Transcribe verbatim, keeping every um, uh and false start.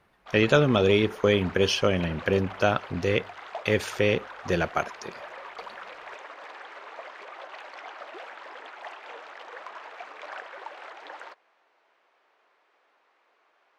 Editado en Madrid, fue impreso en la imprenta de F. de la Parte.